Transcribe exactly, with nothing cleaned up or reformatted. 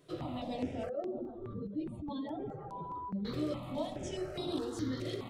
My friend Carol, with a big smile. One, two, three.